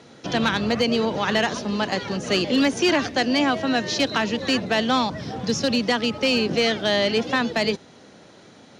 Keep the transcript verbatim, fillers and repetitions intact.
المجتمع المدني وعلى رأسهم المرأة التونسية. المسيرة اخترناها وفما باش يقع جوتي بالون دو سوليداريتي فيغ لي فام باليستينيان.